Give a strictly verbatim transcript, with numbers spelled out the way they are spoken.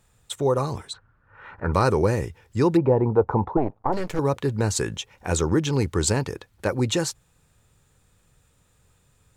It's four dollars. And by the way, you'll be getting the complete, uninterrupted message as originally presented that we just